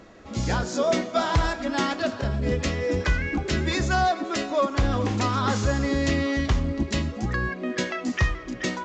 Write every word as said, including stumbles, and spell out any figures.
ያሶባክና ደተንዴ ቢዘም ኮነው ማዘኔ